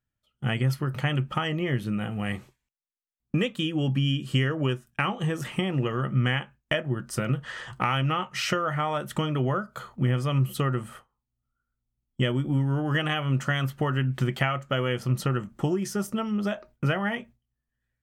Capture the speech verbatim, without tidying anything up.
I guess we're kind of pioneers in that way. Nicky will be here without his handler, Matt Edwardson. I'm not sure how that's going to work. We have some sort of... Yeah, we, we we're going to have him transported to the couch by way of some sort of pulley system. Is that is that right?